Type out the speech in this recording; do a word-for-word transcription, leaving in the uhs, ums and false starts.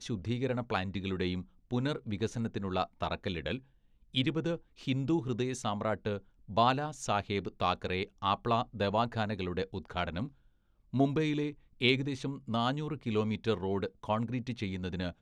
ശുദ്ധീകരണ പ്ലാന്റുകളുടെയും പുനർവികസനത്തിനുള്ള തറക്കല്ലിടൽ, ഇരുപത് ഹിന്ദു ഹൃദയ സാമ്രാട്ട് ബാലാ സാഹേബ് താക്കറെ ആപ്ല ദവാഖാനകളുടെ ഉദ്ഘാടനം, മുംബൈയിലെ ഏകദേശം നാനൂറ് കിലോമീറ്റർ റോഡ് കോൺക്രീറ്റ് ചെയ്യുന്നതിന്